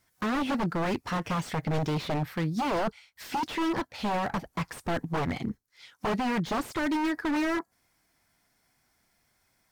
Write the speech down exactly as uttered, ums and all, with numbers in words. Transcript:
I have a great podcast recommendation for you featuring a pair of expert women. Whether you're just starting your career